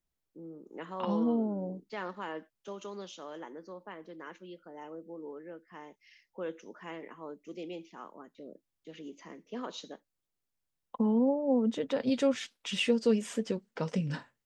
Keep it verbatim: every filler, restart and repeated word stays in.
嗯，然后哦，这样的话，周中的时候懒得做饭，就拿出一盒来，微波炉热开或者煮开，然后煮点面条，哇，就就是一餐，挺好吃的。哦，这这一周是只需要做一次就搞定了。